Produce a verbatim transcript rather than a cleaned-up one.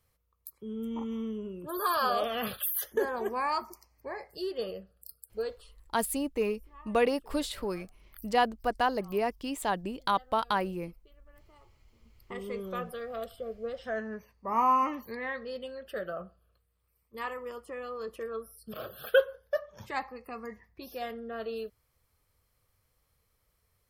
Mm, ਅਸੀਂ ਤੇ ਬੜੇ ਖੁਸ਼ ਹੋਏ ਜਦ ਪਤਾ ਲੱਗਿਆ ਕੀ ਸਾਡੀ ਆਪਾ ਆਈ ਏ. Hashtag sponsor, hashtag wish, hashtag spawn. I'm eating a turtle. Not a real turtle, the turtle's chocolate covered pecan nutty